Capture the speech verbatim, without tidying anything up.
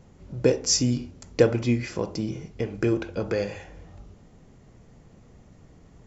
Betsy W D forty and Build A Bear